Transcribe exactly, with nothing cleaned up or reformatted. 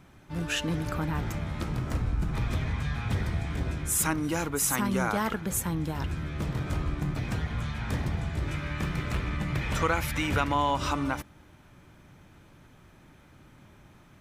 فراموش نمی کند. سنگر به سنگر، سنگر به سنگر. تو رفتی و ما هم نف...